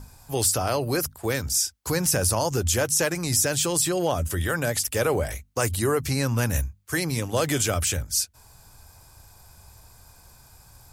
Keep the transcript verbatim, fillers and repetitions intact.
style with Quince. Quince has all the jet-setting essentials you'll want for your next getaway, like European linen, premium luggage options,